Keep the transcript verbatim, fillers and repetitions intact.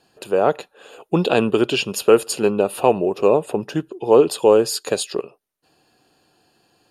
Werk und einen britischen Zwölfzylinder-V-Motor vom Typ Rolls-Royce Kestrel.